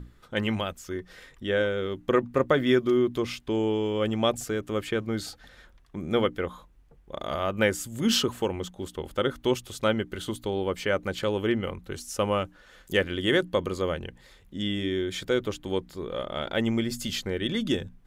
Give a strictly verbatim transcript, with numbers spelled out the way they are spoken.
анимации. Я про- проповедую то, что анимация — это вообще одно из... Ну, во-первых, одна из высших форм искусства. Во-вторых, то, что с нами присутствовало вообще от начала времен. То есть сама... Я религиовед по образованию. И считаю то, что вот анималистичная религия,